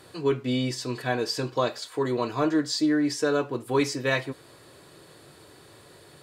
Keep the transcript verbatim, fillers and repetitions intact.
would be some kind of Simplex forty-one hundred series setup with voice evacuation.